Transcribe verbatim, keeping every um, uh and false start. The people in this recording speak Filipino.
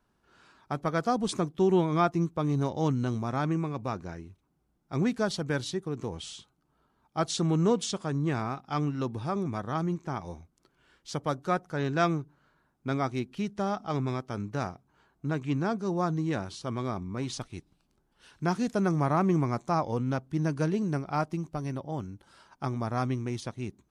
At pagkatapos nagturo ang ating Panginoon ng maraming mga bagay, ang wika sa versikulo dos, at sumunod sa Kanya ang lubhang maraming tao, sapagkat kanilang nangakikita ang mga tanda na ginagawa niya sa mga may sakit. Nakita ng maraming mga tao na pinagaling ng ating Panginoon ang maraming may sakit.